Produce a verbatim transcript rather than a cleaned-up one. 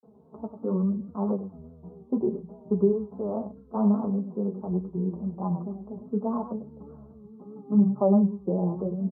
Passion, alles für dich, für dich, für deine eigene Spiritualität und danke, dass du da bist. Und ich freue mich sehr, dass